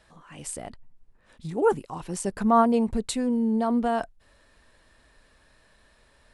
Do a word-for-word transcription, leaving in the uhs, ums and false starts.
I said. "You're the officer commanding platoon number